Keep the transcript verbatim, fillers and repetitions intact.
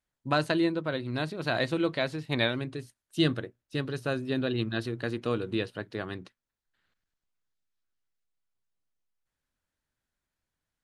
vas saliendo para el gimnasio, o sea, eso es lo que haces generalmente es siempre, siempre estás yendo al gimnasio casi todos los días prácticamente.